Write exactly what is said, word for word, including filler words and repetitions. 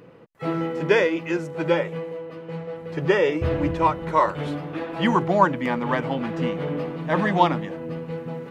Today is the day. Today we talk cars. You were born to be on the Red Holman team. Every one of you.